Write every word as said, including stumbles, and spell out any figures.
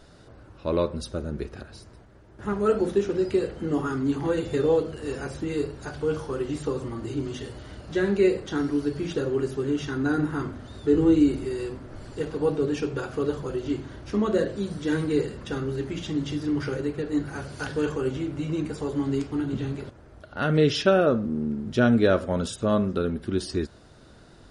حالات نسبتاً بهتر است. همواره گفته شده که ناامنی‌های هرات از سوی اتباع خارجی سازماندهی میشه. جنگ چند روز پیش در ولسوالی شندن هم به نوعی ارتباط داده شد به افراد خارجی. شما در این جنگ چند روز پیش چنین چیزی رو مشاهده کردین؟ اتباع خارجی دیدین که سازماندهی کنن این جنگ؟ همیشه جنگ افغانستان در طول